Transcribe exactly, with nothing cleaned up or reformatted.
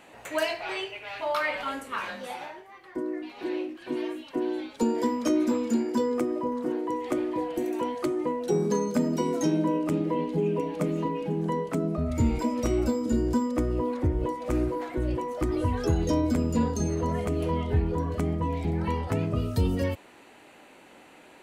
Quickly pour it on top. Yeah.